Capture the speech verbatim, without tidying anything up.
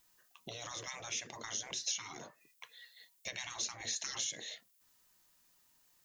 Nie rozgląda się po każdym strzale. Wybieram samych starszych.